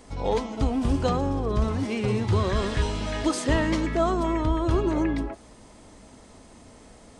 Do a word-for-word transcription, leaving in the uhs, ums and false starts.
Oldum galiba bu sevdanın